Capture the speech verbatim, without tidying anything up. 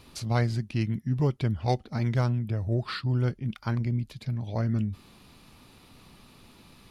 gegenüber dem Haupteingang der Hochschule in angemieteten Räumen.